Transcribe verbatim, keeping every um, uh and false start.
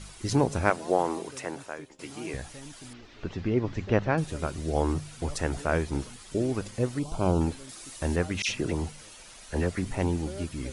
is not to have one or ten thousand a year, but to be able to get out of that one or ten thousand all that every pound and every shilling and every penny will give you.